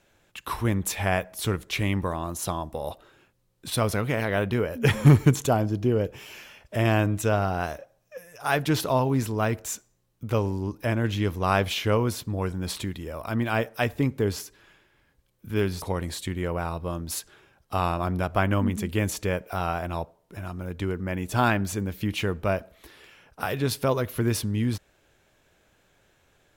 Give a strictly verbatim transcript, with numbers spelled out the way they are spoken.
quintet sort of chamber ensemble. So I was like, okay, I got to do it. It's time to do it. And uh, I've just always liked the energy of live shows more than the studio. I mean, I, I think there's there's recording studio albums. Um, I'm not by no means against it, uh, and I'll and I'm going to do it many times in the future. But I just felt like for this music,